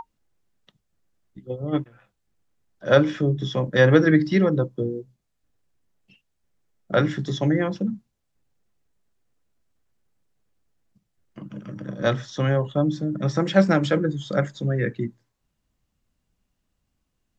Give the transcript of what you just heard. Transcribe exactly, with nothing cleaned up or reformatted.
يا راجل، ألف وتسعمية يعني بدري بكتير ولا ب ألف وتسعمية مثلا؟ ألف وتسعمية وخمسة، أصل أنا مش حاسس إنها مش قبل ألف وتسعمية أكيد.